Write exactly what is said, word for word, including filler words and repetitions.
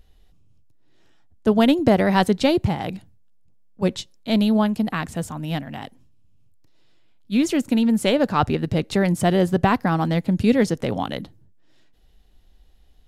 The winning bidder has a JPEG, which anyone can access on the internet. Users can even save a copy of the picture and set it as the background on their computers if they wanted.